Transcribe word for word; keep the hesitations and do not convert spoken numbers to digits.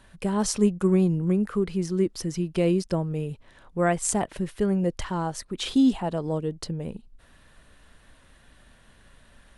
ghastly grin wrinkled his lips as he gazed on me, where I sat fulfilling the task which he had allotted to me.